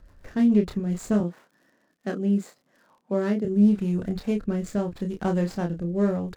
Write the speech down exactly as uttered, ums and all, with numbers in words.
kinder to myself, at least, were I to leave you and take myself to the other side of the world.